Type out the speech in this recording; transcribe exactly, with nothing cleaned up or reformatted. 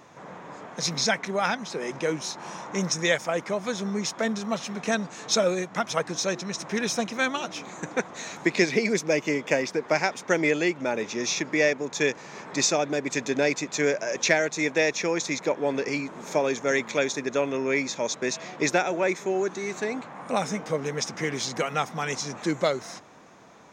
That's exactly what happens to it. It goes into the F A coffers and we spend as much as we can. So perhaps I could say to Mister Pulis, thank you very much. Because he was making a case that perhaps Premier League managers should be able to decide maybe to donate it to a, a charity of their choice. He's got one that he follows very closely, the Donna Louise Hospice. Is that a way forward, do you think? Well, I think probably Mister Pulis has got enough money to do both.